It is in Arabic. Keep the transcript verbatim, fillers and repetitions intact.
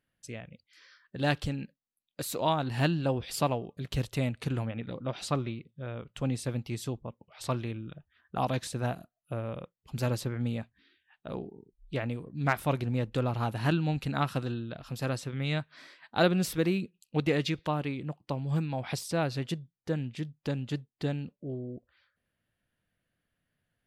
يعني. لكن السؤال هل لو حصلوا الكرتين كلهم يعني لو لو حصل لي عشرين سبعين سوبر وحصل لي الار اكس ذا خمسة آلاف وسبعمية او يعني مع فرق المية دولار هذا، هل ممكن اخذ ال خمسة آلاف وسبعمية؟ انا بالنسبه لي ودي اجيب طاري نقطه مهمه وحساسه جدا جدا جدا و